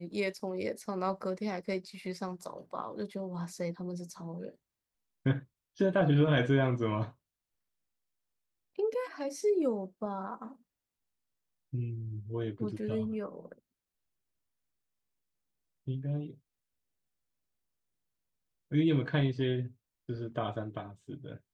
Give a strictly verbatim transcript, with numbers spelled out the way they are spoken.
夜冲夜唱，然后隔天还可以继续上早八，我就觉得哇塞，他们是超人。现在大学生还这样子吗？应该还是有吧，嗯，我也不我觉得知道，有欸。应该有。因为你有没有看一些就是大三大四的？